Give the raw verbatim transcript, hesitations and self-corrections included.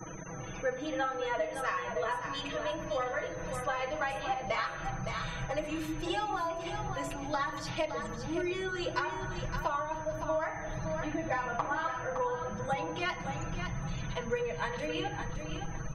Repeat it on the other side. Left knee coming forward. Slide the right hip back. And if you feel like this left hip is really up, far off the floor, you could grab a block or roll a blanket and bring it under you.